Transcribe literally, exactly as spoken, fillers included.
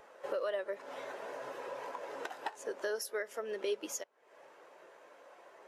but whatever. So those were from the baby side.